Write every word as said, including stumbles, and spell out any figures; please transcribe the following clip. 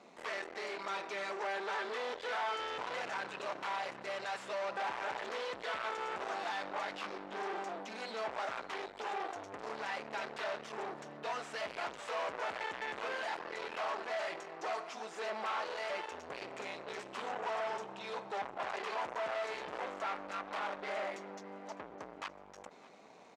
My girl, when I need ya, get out to the eyes, then I saw that I need ya. Don't like what you do, do you know what I've been through? Don't like can't tell truth, don't say I'm sorry. Don't left me long leg, well choosing my leg. Between these two worlds, you go by your way. Don't fuck up my day.